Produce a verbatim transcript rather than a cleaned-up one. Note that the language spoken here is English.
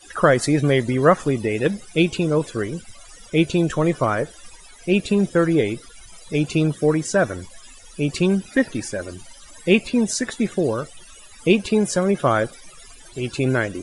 crises may be roughly dated eighteen oh three, eighteen twenty-five, eighteen thirty-eight, eighteen forty-seven, eighteen fifty-seven, eighteen sixty-four, eighteen seventy-five, eighteen ninety.